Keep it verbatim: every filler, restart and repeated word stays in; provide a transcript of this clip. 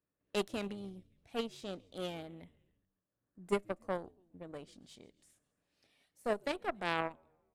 it can be patient in difficult relationships. So think about